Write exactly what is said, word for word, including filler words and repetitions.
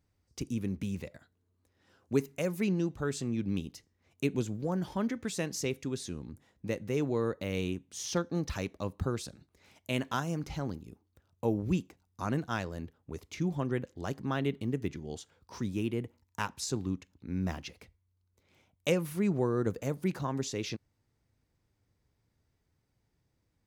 to even be there. With every new person you'd meet, it was one hundred percent safe to assume that they were a certain type of person. And I am telling you, a week on an island with two hundred like-minded individuals created absolute magic. Every word of every conversation